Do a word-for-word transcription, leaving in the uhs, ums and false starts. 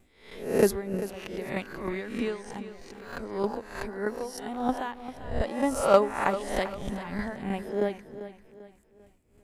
because we're in different career fields and career, career goals and all of that. But even so, I just like admire her, and I feel like